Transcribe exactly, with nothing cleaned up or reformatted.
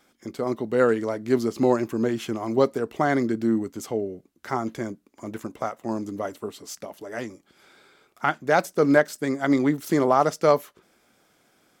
until Uncle Barry like gives us more information on what they're planning to do with this whole content on different platforms and vice versa stuff. Like I, I that's the next thing. I mean, we've seen a lot of stuff